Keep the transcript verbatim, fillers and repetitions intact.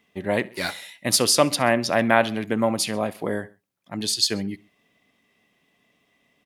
right? Yeah. And so sometimes I imagine there's been moments in your life where I'm just assuming you